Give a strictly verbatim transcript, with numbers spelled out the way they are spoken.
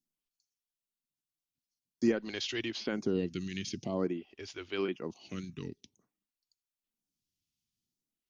The administrative center of the municipality is the village of Hoondorp.